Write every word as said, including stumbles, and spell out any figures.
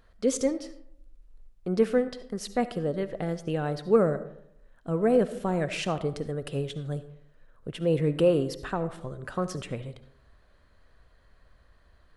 Distant, indifferent, and speculative as the eyes were, a ray of fire shot into them occasionally, which made her gaze powerful and concentrated.